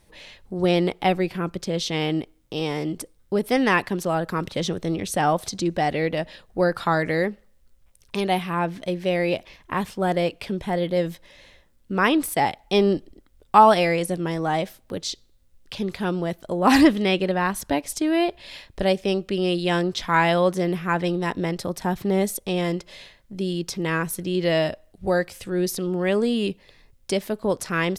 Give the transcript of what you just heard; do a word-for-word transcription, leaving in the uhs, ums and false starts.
win every competition. And within that comes a lot of competition within yourself to do better, to work harder. And I have a very athletic, competitive mindset in all areas of my life, which can come with a lot of negative aspects to it. But I think being a young child and having that mental toughness and the tenacity to work through some really difficult times